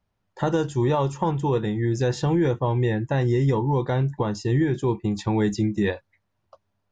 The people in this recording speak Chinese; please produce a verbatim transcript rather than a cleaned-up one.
他的主要创作领域在声乐方面，但也有若干管弦乐作品成为经典。